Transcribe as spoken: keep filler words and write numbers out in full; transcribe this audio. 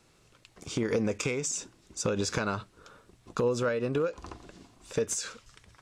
here in the case, so it just kind of goes right into it, fits